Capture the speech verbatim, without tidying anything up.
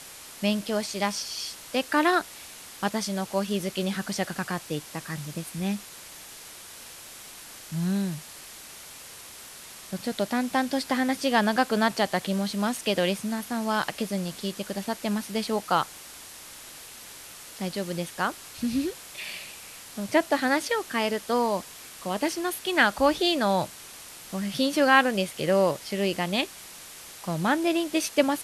勉強しだしてから、私のコーヒー好きに拍車がかかっていった感じですね。うん。ちょっと淡々とした話が長くなっちゃった気もしますけど、リスナーさんは飽きずに聞いてくださってますでしょうか？大丈夫ですか？ちょっと話を変えると、こう私の好きなコーヒーの品種があるんですけど、種類がね、こうマンデリンって知ってます